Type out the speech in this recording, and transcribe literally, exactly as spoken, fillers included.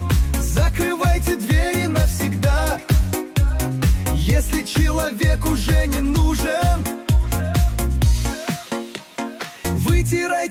Закрывайте двери навсегда. Если человек уже не нужен, вытирайте